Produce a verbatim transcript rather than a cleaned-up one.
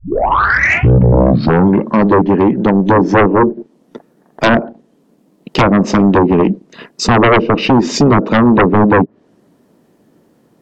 angles, un degré, donc de zéro à quarante-cinq degrés. Si on va rechercher ici notre angle de vingt degrés,